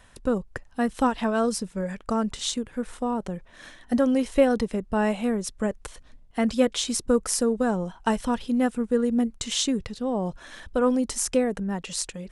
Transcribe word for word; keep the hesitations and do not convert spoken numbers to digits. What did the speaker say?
spoke, I thought how Elzevir had gone to shoot her father, and only failed of it by a hair's breadth. And yet she spoke so well, I thought he never really meant to shoot at all, but only to scare the magistrate.